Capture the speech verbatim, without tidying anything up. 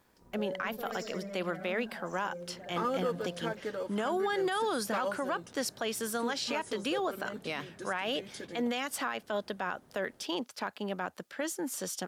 I mean, I felt like it was they were very corrupt, and, and I'm thinking, no one knows how corrupt this place is unless you have to deal with them, yeah. right? And that's how I felt about thirteenth, talking about the prison system.